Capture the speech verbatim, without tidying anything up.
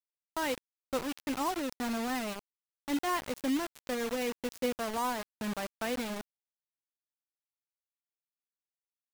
fight, but we can always run away, and that is a much better way to save our lives than by fighting.